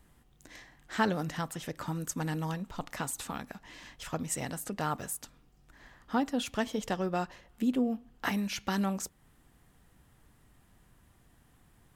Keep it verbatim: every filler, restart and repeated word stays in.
Hallo und herzlich willkommen zu meiner neuen Podcast-Folge. Ich freue mich sehr, dass du da bist. Heute spreche ich darüber, wie du einen Spannungs-